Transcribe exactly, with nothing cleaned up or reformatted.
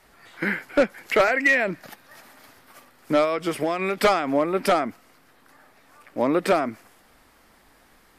Try it again. No, just one at a time, one at a time. One at a time.